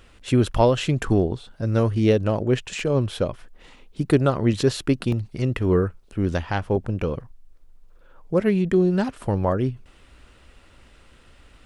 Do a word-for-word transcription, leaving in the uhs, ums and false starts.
She was polishing tools, and though he had not wished to show himself, he could not resist speaking into her through the half-open door. "What are you doing that for, Marty?"